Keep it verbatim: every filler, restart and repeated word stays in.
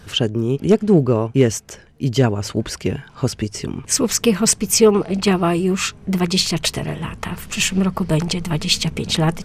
Wszedni. Jak długo jest i działa Słupskie Hospicjum? Słupskie Hospicjum działa już dwadzieścia cztery lata. W przyszłym roku będzie dwadzieścia pięć lat.